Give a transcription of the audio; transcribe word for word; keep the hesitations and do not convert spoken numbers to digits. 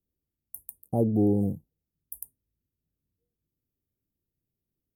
Agbòòrùn.